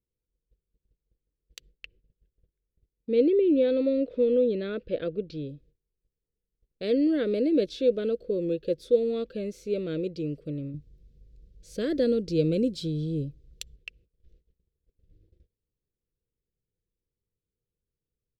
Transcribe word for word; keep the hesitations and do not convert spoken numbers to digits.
Me ne me nuanom nkron no nyinaa pɛ agodie. Ɛnra me ne m'akyiri ba no kɔ mmirikatuo ho akansie ma me di nkonim. Saa da no de m'ani gye yie.